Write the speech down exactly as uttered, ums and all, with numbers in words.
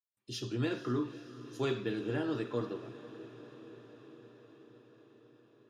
Y su primer club fue Belgrano de Córdoba.